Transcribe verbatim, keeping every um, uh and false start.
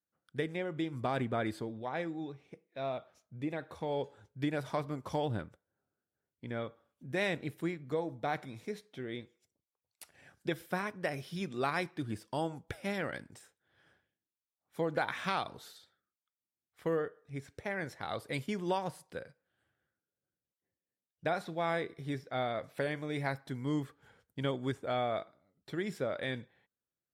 They never been body body. So why will uh, Dina call Dina's husband call him? You know. Then if we go back in history, the fact that he lied to his own parents for that house, for his parents' house, and he lost it. That's why his uh, family has to move, you know, with uh, Teresa. And